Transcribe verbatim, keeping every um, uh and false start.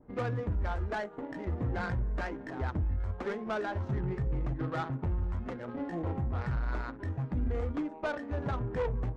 Golika like Finland Saya Premala Shiri Indra Ninamuma Meyi Pargalampo